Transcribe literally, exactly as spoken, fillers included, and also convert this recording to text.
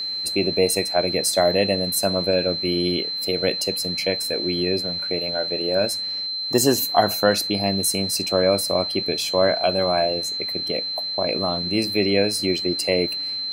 Just be the basics, how to get started, and then some of it will be favorite tips and tricks that we use when creating our videos. This is our first behind the scenes tutorial, so I'll keep it short, otherwise it could get quite long. These videos usually take